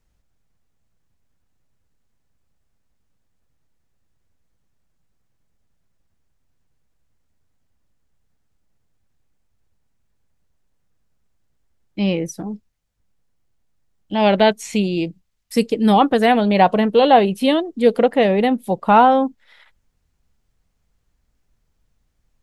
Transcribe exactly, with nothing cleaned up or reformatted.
Eso. La verdad, sí, sí que, no, empecemos. Mira, por ejemplo, la visión, yo creo que debe ir enfocado.